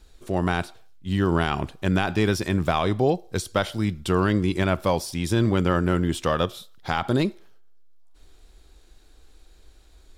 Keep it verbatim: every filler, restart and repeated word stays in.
format year round. And that data is invaluable, especially during the N F L season when there are no new startups happening.